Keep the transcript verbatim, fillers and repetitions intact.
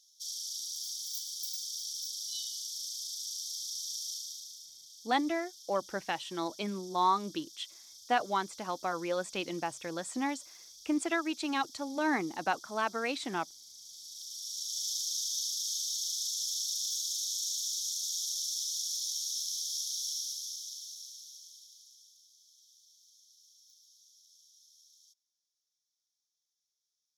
Lender or professional in Long Beach that wants to help our real estate investor listeners, consider reaching out to learn about collaboration opportunities.